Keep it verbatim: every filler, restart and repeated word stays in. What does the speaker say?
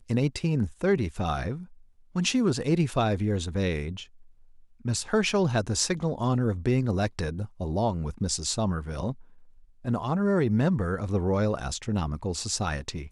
In eighteen thirty-five, when she was eighty-five years of age, Miss Herschel had the signal honor of being elected, along with Missus Somerville, an honorary member of the Royal Astronomical Society.